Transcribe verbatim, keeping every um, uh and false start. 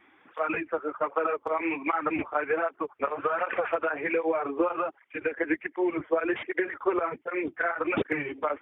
فعلي څخه خبره کوم زما د مخابراتو د وزارت څخه د هیله ورزوده چې د کجکي په ولسوالۍ کې بالکل هم کار نه کوي. بس